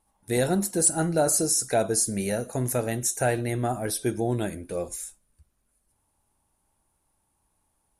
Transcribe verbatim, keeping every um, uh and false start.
Während des Anlasses gab es mehr Konferenzteilnehmer als Bewohner im Dorf.